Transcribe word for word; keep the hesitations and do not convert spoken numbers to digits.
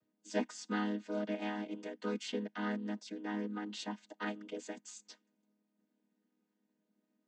Sechsmal wurde er in der deutschen A-Nationalmannschaft eingesetzt.